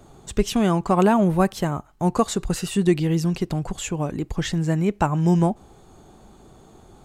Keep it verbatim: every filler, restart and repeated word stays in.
L'introspection est encore là, on voit qu'il y a encore ce processus de guérison qui est en cours sur les prochaines années par moment.